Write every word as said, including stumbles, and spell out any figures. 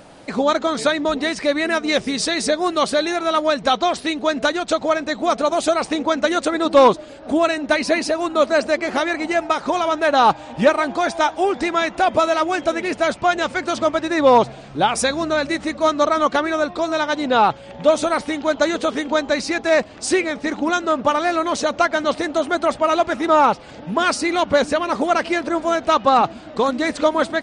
Jugar con Simon Yates, que viene a dieciséis segundos, el líder de la vuelta. Dos cincuenta y ocho cuarenta y cuatro, dos horas cincuenta y ocho minutos cuarenta y seis segundos desde que Javier Guillén bajó la bandera y arrancó esta última etapa de la Vuelta Ciclista a España, efectos competitivos. La segunda del dístico andorrano, camino del Col de la Gallina. Dos horas cincuenta y ocho cincuenta y siete, siguen circulando en paralelo, no se atacan. Doscientos metros para López y más. Mas y López se van a jugar aquí el triunfo de etapa, con Yates como espectador.